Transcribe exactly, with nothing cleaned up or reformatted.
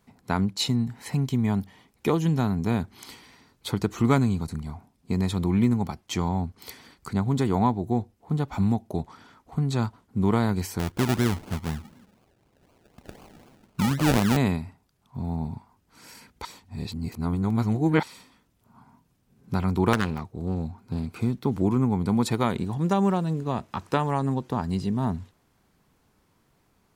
남친 생기면 껴준다는데 절대 불가능이거든요. 얘네 저 놀리는 거 맞죠? 그냥 혼자 영화 보고 혼자 밥 먹고 혼자 놀아야겠어요. 뾰로로 여러분. 이 분 안에 어 나랑 놀아달라고. 네, 그게 또 모르는 겁니다. 뭐 제가 이거 험담을 하는 거 악담을 하는 것도 아니지만